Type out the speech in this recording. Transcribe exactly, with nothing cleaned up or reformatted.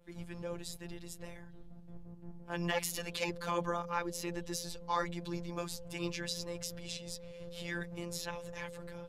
even notice that it is there. Uh, next to the Cape Cobra, I would say that this is arguably the most dangerous snake species here in South Africa.